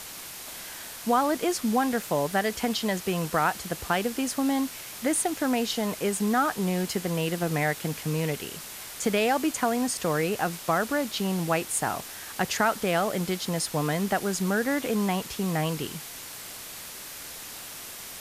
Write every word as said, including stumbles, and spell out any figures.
While it is wonderful that attention is being brought to the plight of these women, this information is not new to the Native American community. Today I'll be telling the story of Barbara Jean Whitesell, a Troutdale Indigenous woman that was murdered in nineteen ninety.